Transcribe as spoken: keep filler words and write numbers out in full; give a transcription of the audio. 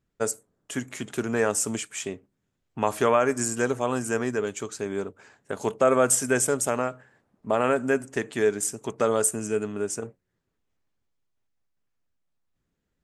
Biraz Türk kültürüne yansımış bir şey. Mafyavari dizileri falan izlemeyi de ben çok seviyorum. Ya Kurtlar Vadisi desem sana bana ne, ne tepki verirsin? Kurtlar Vadisi'ni izledin mi desem?